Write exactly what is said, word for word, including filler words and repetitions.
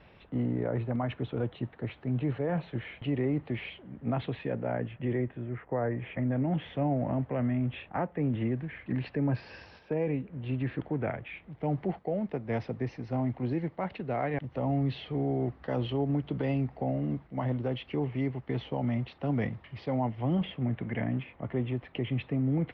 e as demais pessoas atípicas têm diversos direitos na sociedade, direitos os quais ainda não são amplamente atendidos, eles têm uma série de dificuldades. Então, por conta dessa decisão, inclusive partidária, então isso casou muito bem com uma realidade que eu vivo pessoalmente também. Isso é um avanço muito grande. Eu acredito que a gente tem muito